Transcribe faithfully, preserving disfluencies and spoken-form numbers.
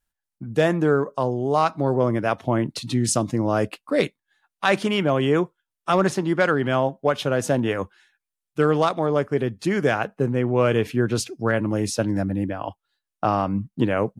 then they're a lot more willing at that point to do something like, great, I can email you. I want to send you a better email. What should I send you? They're a lot more likely to do that than they would if you're just randomly sending them an email. Um, you know,